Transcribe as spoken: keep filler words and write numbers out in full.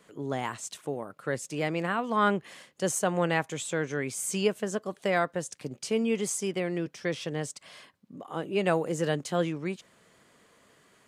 last for, Christy? I mean, how long does someone after surgery see a physical therapist, continue to see their nutritionist? Uh, you know, is it until you reach?